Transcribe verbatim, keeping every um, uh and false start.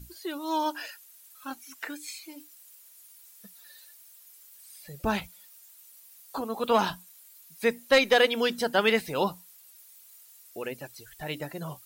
しは、恥ずかしい。先輩、このことは、絶対誰にも言っちゃダメですよ。俺たち二人だけの